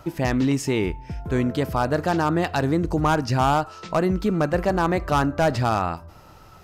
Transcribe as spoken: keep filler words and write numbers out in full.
Family से। तो इनके फादर का नाम है अरविंद कुमार झा और इनकी मदर का नाम है कांता झा।